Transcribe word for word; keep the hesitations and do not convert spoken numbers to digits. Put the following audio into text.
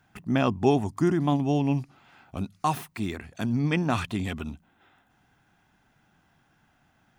mijl boven Kuruman wonen, een afkeer en minachting hebben.